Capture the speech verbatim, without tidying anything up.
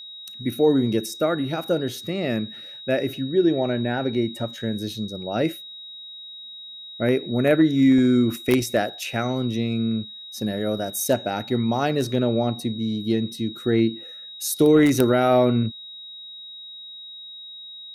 before we even get started, you have to understand that if you really want to navigate tough transitions in life, right, whenever you face that challenging scenario, that setback, your mind is going to want to begin to create stories around